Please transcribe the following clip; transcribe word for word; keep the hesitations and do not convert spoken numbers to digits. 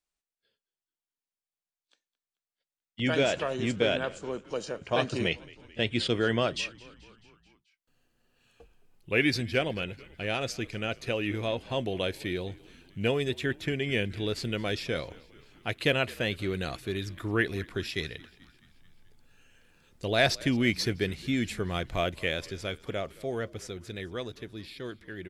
You Thanks, bet. Guy. You it's bet. Been an absolute pleasure. Talk Thank with you. me. Thank you so very much. Ladies and gentlemen, I honestly cannot tell you how humbled I feel knowing that you're tuning in to listen to my show. I cannot thank you enough. It is greatly appreciated. The last two weeks have been huge for my podcast as I've put out four episodes in a relatively short period of